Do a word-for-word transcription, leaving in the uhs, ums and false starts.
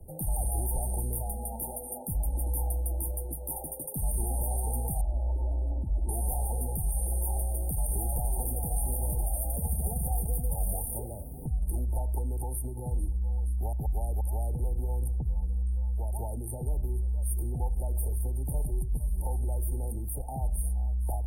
Why, why, why,